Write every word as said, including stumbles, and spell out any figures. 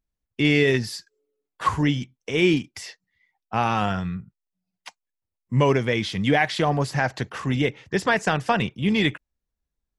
is create um, motivation. You actually almost have to create. This might sound funny. You need to